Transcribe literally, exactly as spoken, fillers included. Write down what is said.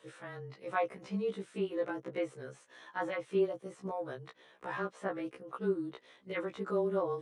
friend, if I continue to feel about the business as I feel at this moment, perhaps I may conclude never to go at all